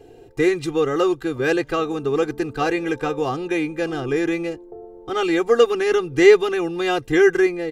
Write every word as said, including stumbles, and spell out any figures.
தேஞ்சு போற அளவுக்கு வேலைக்காகவும் இந்த உலகத்தின் காரியங்களுக்காகவும் அங்க இங்கன்னு அலையுறீங்க. ஆனால் எவ்வளவு நேரம் தேவனை உண்மையா தேடுறீங்க?